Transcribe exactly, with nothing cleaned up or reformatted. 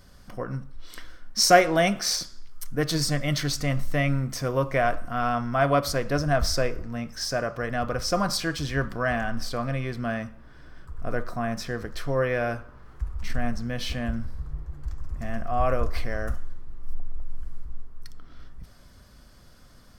important. Site links, that's just an interesting thing to look at. Um, my website doesn't have site links set up right now, but if someone searches your brand, so I'm going to use my other clients here, Victoria Transmission and Auto Care.